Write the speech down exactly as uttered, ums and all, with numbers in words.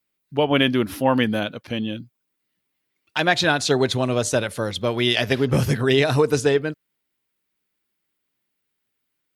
what went into informing that opinion? I'm actually not sure which one of us said it first, but we I think we both agree with the statement.